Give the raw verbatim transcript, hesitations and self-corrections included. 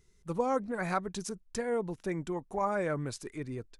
The Wagner habit is a terrible thing to acquire, Mister Idiot.